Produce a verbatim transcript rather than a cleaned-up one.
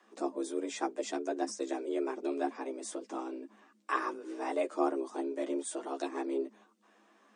تا حضور شب به شب و دست جمعی مردم در حریم سلطان، اول کار میخوایم بریم سراغ همین